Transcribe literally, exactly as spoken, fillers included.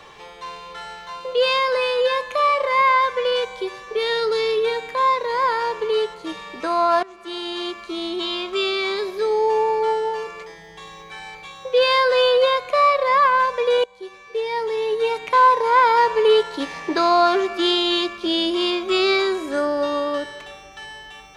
Белые кораблики, белые кораблики, дождики везут. Белые кораблики, белые кораблики, дождики везут.